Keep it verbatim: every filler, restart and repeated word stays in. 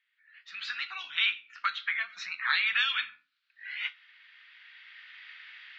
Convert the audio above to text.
Você não precisa nem falar o hey. Você pode pegar e falar assim, how you doing?